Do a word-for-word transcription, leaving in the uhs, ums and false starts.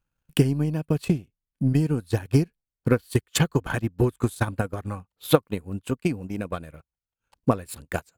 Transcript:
केही महिनापछि मेरो जागिर र शिक्षाको भारी बोझको सामना गर्न सक्ने हुन्छु कि हुँदिन भनेर मलाई शङ्का छ।